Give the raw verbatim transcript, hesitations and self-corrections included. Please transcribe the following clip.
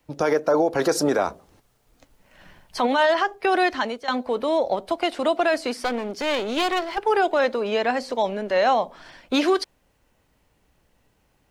하겠다고 밝혔습니다. 정말 학교를 다니지 않고도 어떻게 졸업을 할 수 있었는지 이해를 해보려고 해도 이해를 할 수가 없는데요. 이후